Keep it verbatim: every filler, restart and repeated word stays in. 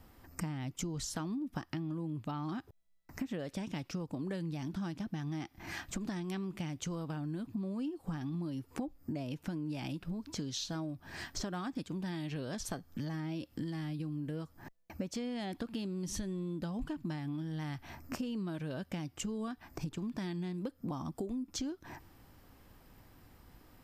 cà chua sống và ăn luôn vỏ. Cách rửa trái cà chua cũng đơn giản thôi các bạn ạ. À. Chúng ta ngâm cà chua vào nước muối khoảng mười phút để phân giải thuốc trừ sâu. Sau đó thì chúng ta rửa sạch lại là dùng được. Vậy chứ Tố Kim xin đố các bạn là khi mà rửa cà chua thì chúng ta nên bứt bỏ cuống trước